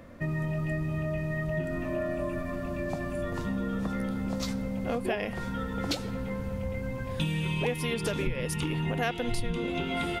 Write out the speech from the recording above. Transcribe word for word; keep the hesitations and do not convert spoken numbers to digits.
Okay. We have to use W A S D. What happened to...